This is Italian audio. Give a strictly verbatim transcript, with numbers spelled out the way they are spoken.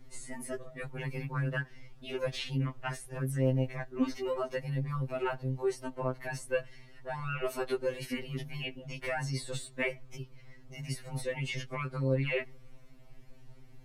Senza dubbio quella che riguarda il vaccino AstraZeneca. L'ultima volta che ne abbiamo parlato in questo podcast uh, l'ho fatto per riferirvi di casi sospetti di disfunzioni circolatorie